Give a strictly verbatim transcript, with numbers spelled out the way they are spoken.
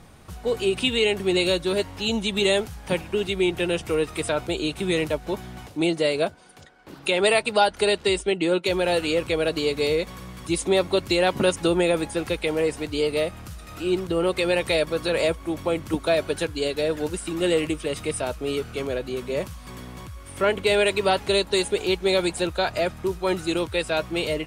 को एक ही वेरिएंट मिलेगा जो है तीन G B RAM thirty two G B internal storage के साथ में एक ही वेरिएंट आपको मिल जाएगा। कैमरा की बात करें तो इसमें ड्यूअल कैमरा रियर कैमरा दिए गए हैं, जिसमें आपको तेरह प्लस दो मेगा पिक्सल का कैमरा इसमें दिया गया है। इन दोनों कैमरा का aperture F two point two का एपर्चर दिया गया है, वो भी सिंगल एलईडी फ्लैश के साथ में ये कैमरा दिया गया है। फ्रंट कैमरा की बात करें तो इसमें एट मेगा पिक्सल का एफ टू पॉइंट ज़ीरो के साथ में